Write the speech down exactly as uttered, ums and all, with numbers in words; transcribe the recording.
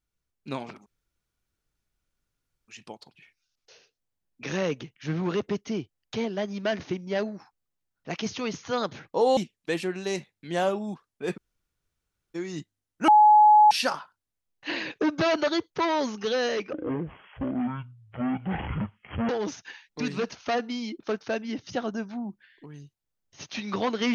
Non, j'avoue. J'ai pas entendu. Greg, je vais vous répéter. Quel animal fait miaou? La question est simple. Oh, mais ben je l'ai. Miaou. Mais oui. Le chat. Bonne réponse, Greg. Bonne réponse. Toute oui. votre famille, votre famille est fière de vous. Oui. C'est une grande réussite.